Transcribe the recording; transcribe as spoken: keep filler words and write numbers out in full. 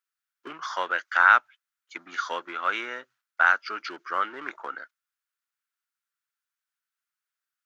اون خواب قبل که بیخوابی‌های بعد رو جبران نمی‌کنه.